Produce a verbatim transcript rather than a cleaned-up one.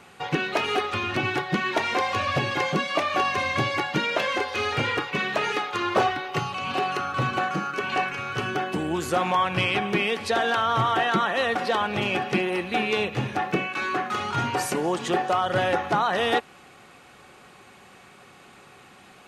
तू जमाने में चला आया है जाने के लिए, सोचता रहता है